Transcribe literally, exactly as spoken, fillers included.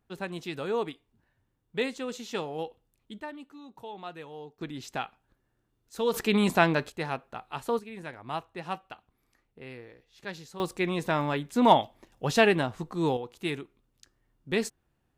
じゅうさんにち土曜日、米朝首相を伊丹空港までお送りした宗助兄さんが来てはった。あ、宗助兄さんが待ってはった。えー、しかし宗助兄さんはいつもおしゃれな服を着ている。ベスト